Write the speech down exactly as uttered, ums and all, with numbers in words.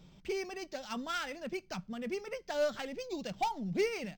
พี่ไม่ได้เจออาม่าเลยตั้งแต่พี่กลับมาเนี่ยพี่ไม่ได้เจอใครเลยพี่อยู่แต่ห้องของพี่เนี่ย